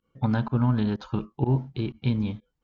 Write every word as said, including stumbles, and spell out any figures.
en accolant les lettres O et ñ.